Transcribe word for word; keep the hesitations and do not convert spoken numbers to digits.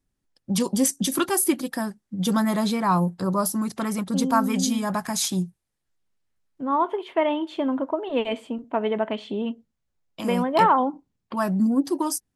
De, de, de fruta cítrica, de maneira geral. Eu gosto muito, por exemplo, de pavê de Hum, abacaxi. nossa, que diferente. Eu nunca comi esse pavê de abacaxi. Bem É, é, legal. pô, é muito gostoso.